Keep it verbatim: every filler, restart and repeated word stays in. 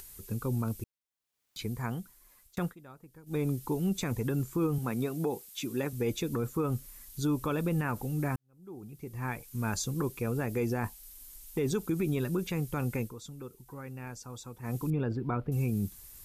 cuộc tấn công mang tính chiến thắng. Trong khi đó thì các bên cũng chẳng thể đơn phương mà nhượng bộ chịu lép vế trước đối phương, dù có lẽ bên nào cũng đang ngấm đủ những thiệt hại mà xung đột kéo dài gây ra. Để giúp quý vị nhìn lại bức tranh toàn cảnh của xung đột Ukraine sau sáu tháng cũng như là dự báo tình hình